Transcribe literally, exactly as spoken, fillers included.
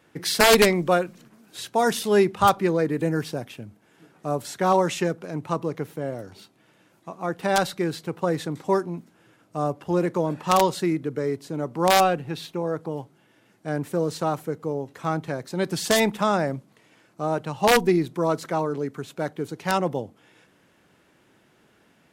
exciting but sparsely populated intersection of scholarship and public affairs. Our task is to place important uh, political and policy debates in a broad historical and philosophical context, and at the same time uh, to hold these broad scholarly perspectives accountable